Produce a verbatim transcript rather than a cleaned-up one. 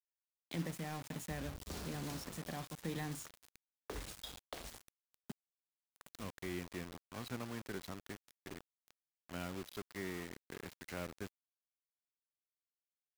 empecé a ofrecer, digamos, ese trabajo freelance. Ok, entiendo. No, suena muy interesante. Me da gusto que escucharte